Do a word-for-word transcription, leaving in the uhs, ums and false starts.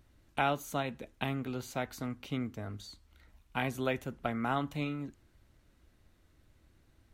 Outside the Anglo-Saxon kingdoms, isolated by mountains